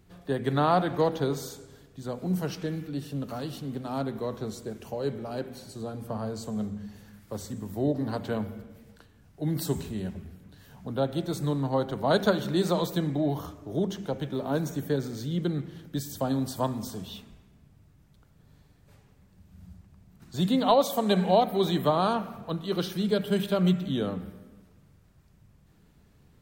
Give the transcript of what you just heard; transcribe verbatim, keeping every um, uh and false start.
der Gnade Gottes, dieser unverständlichen, reichen Gnade Gottes, der treu bleibt zu seinen Verheißungen, was sie bewogen hatte, umzukehren. Und da geht es nun heute weiter. Ich lese aus dem Buch Ruth, Kapitel eins, die Verse sieben bis zweiundzwanzig. Sie ging aus von dem Ort, wo sie war, und ihre Schwiegertöchter mit ihr.